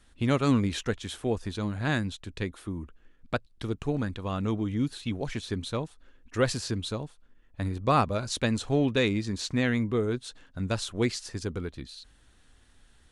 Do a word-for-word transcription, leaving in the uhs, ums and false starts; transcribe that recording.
He not only stretches forth his own hands to take food, but to the torment of our noble youths he washes himself, dresses himself, and his barber spends whole days in snaring birds, and thus wastes his abilities.